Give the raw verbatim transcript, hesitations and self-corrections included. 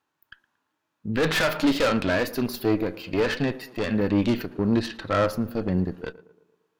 Wirtschaftlicher und leistungsfähiger Querschnitt, der in der Regel für Bundesstraßen verwendet wird.